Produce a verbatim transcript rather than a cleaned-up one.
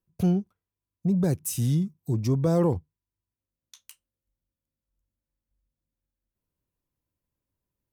kún nígbà tí òjò bá rọ̀.